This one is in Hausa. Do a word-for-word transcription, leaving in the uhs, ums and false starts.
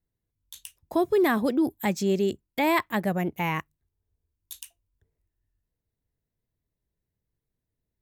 Kofuna huɗu a jere, ɗaya a gaban ɗaya.